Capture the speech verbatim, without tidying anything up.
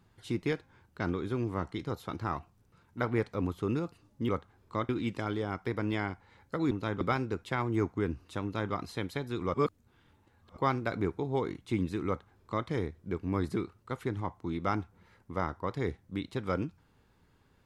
chi tiết cả nội dung và kỹ thuật soạn thảo. Đặc biệt ở một số nước như luật có như Italia, Tây Ban Nha, các ủy ban được trao nhiều quyền trong giai đoạn xem xét dự luật. Quan đại biểu Quốc hội trình dự luật có thể được mời dự các phiên họp của ủy ban và có thể bị chất vấn.